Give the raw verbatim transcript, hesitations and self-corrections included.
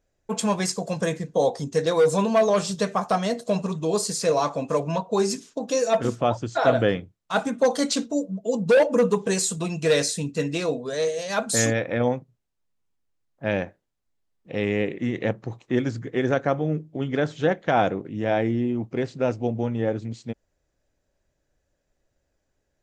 última vez que eu comprei pipoca, entendeu? Eu vou numa loja de departamento, compro doce, sei lá, compro alguma coisa, porque a Eu pipoca, faço isso cara, também. a pipoca é tipo o dobro do preço do ingresso, entendeu? É, é absurdo. É, é, um, é, é, e é porque eles, eles acabam, o ingresso já é caro, e aí o preço das bombonières no cinema